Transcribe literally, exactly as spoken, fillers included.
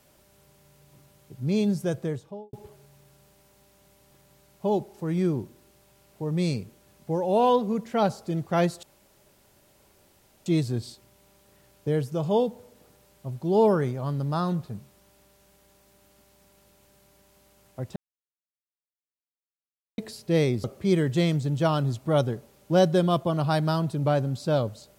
It means that there's hope. Hope for you, for me, for all who trust in Christ Jesus. There's the hope of glory on the mountain. Our six days, Peter, James, and John, his brother, led them up on a high mountain by themselves.